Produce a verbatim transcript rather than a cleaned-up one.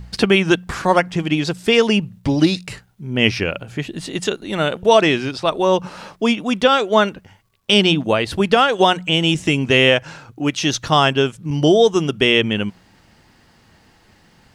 To me, that productivity is a fairly bleak measure. It's, it's a, you know, what is? It's like, well, we, we don't want any waste. We don't want anything there which is kind of more than the bare minimum.